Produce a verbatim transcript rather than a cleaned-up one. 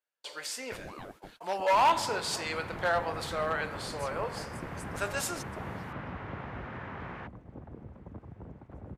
receive it. And what we'll also see with the parable of the sower and the soils is that this is